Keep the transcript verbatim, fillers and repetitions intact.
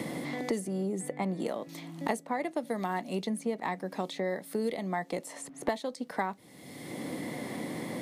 disease, and yield. As part of a Vermont Agency of Agriculture, Food and Markets specialty crop